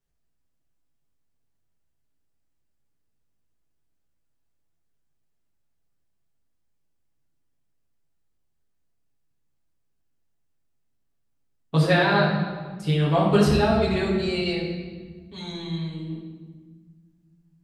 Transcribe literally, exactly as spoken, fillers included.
O sea, si nos vamos por ese lado, yo creo que mm,